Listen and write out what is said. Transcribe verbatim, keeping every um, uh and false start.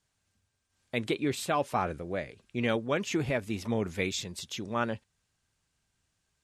and get yourself out of the way. You know, once you have these motivations that you want to